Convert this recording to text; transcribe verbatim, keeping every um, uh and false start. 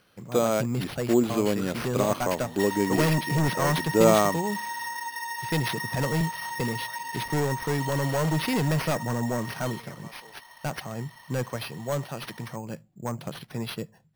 Это использование страха в благовестии. Да. He's through on through one on one. We've seen him mess up one on ones how many times? That time, no question. One touch to control it, one touch to finish it.